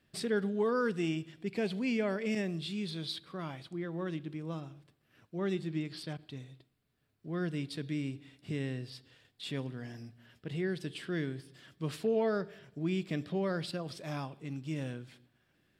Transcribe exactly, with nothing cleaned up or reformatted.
considered worthy because we are in Jesus Christ. We are worthy to be loved, worthy to be accepted, worthy to be His children. But here's the truth. Before we can pour ourselves out and give,